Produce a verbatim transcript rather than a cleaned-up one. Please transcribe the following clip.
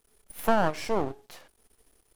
farsot